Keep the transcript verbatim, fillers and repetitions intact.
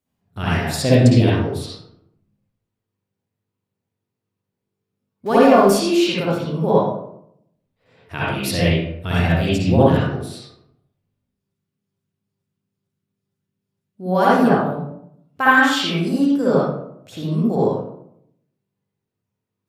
I have seventy apples. 我有七十个苹果。How do you say, I have eighty-one apples? 我有八十一个苹果。